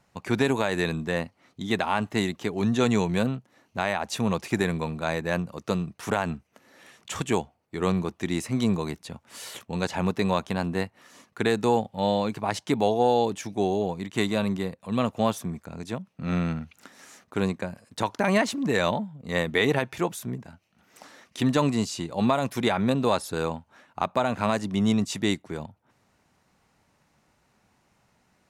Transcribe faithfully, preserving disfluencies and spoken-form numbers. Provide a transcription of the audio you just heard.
교대로 가야 되는데 이게 나한테 이렇게 온전히 오면 나의 아침은 어떻게 되는 건가에 대한 어떤 불안, 초조 이런 것들이 생긴 거겠죠. 뭔가 잘못된 것 같긴 한데 그래도 어 이렇게 맛있게 먹어주고 이렇게 얘기하는 게 얼마나 고맙습니까? 그죠? 음 그러니까 적당히 하시면 돼요. 예, 매일 할 필요 없습니다. 김정진 씨, 엄마랑 둘이 안면도 왔어요. 아빠랑 강아지 미니는 집에 있고요.